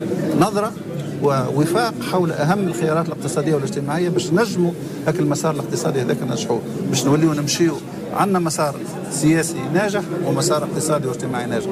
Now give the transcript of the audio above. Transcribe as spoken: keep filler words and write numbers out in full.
نظرة ووفاق حول أهم الخيارات الاقتصادية والاجتماعية باش نجموا هاك المسار الاقتصادي هذاك ننجحوه، باش نوليو نمشيو عندنا مسار سياسي ناجح ومسار اقتصادي واجتماعي ناجح.